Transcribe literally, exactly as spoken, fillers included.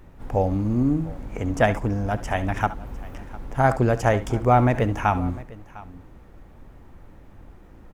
ผมเห็นใจคุณรัชชัยนะครับถ้าคุณรัชชัยคิดว่าไม่เป็นธรรม